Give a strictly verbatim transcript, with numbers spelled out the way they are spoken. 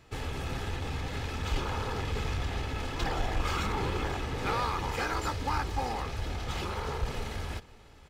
Ah, get on the platform!